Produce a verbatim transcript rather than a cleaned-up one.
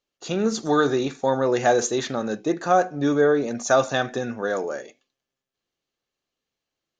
Kingsworthy formerly had a station on the Didcot, Newbury and Southampton Railway.